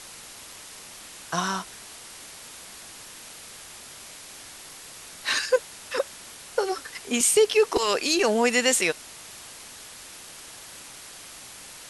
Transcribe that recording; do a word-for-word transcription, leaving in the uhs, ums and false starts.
아.その一石をこう、いい思い出ですよ。